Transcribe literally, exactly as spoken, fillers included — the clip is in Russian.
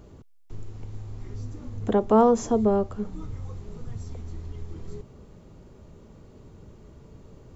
пропала собака